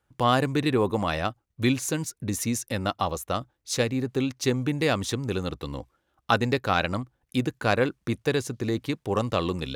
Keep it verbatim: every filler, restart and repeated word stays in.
പാരമ്പര്യരോഗമായ Wilson's disease എന്ന അവസ്ഥ ശരീരത്തിൽ ചെമ്പിന്റെ അംശം നിലനിർത്തുന്നു, അതിന്റെ കാരണം ഇത് കരൾ പിത്തരസത്തിലേക്ക് പുറന്തള്ളുന്നില്ല.